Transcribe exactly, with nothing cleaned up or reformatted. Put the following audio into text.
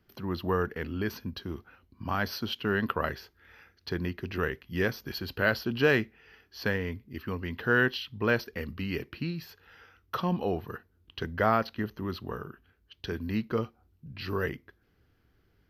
through his word and listen to my sister in Christ, Tanika Drake. Yes, this is Pastor Jay saying, if you want to be encouraged, blessed, and be at peace, come over to God's gift through his word, Tanika Drake.